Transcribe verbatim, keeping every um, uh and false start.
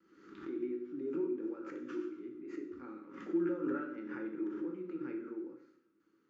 They, they, they wrote in the WhatsApp group, okay? They said, uh, cool down, run, and hydro. What do you think hydro was?